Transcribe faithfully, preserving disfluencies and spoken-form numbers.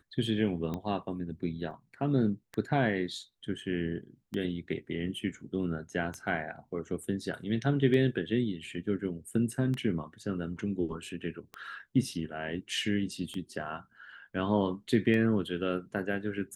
就是这种文化方面的不一样，他们不太是就是愿意给别人去主动的夹菜啊，或者说分享，因为他们这边本身饮食就是这种分餐制嘛，不像咱们中国是这种一起来吃，一起去夹。然后这边我觉得大家就是